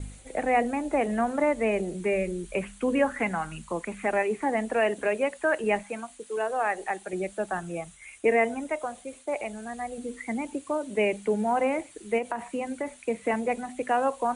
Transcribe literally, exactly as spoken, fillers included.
realmente el nombre del, del estudio genómico que se realiza dentro del proyecto, y así hemos titulado al, al proyecto también. Y realmente consiste en un análisis genético de tumores de pacientes que se han diagnosticado con